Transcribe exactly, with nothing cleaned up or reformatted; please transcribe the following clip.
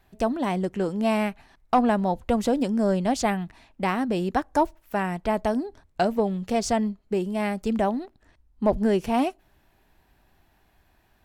chống lại lực lượng Nga. Ông là một trong số những người nói rằng đã bị bắt cóc và tra tấn ở vùng Kherson bị Nga chiếm đóng. Một người khác